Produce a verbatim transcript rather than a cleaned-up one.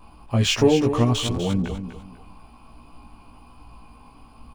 I strolled across to the window.